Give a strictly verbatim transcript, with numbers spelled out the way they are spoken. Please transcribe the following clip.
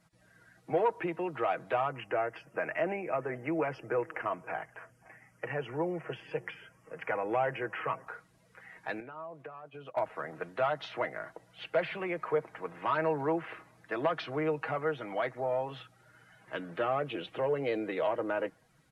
More people drive Dodge Darts than any other U S built compact. It has room for six. It's got a larger trunk. And now Dodge is offering the Dart Swinger, specially equipped with vinyl roof, deluxe wheel covers and white walls. And Dodge is throwing in the automatic